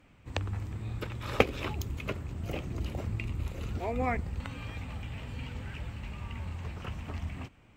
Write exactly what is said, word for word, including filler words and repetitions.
One more.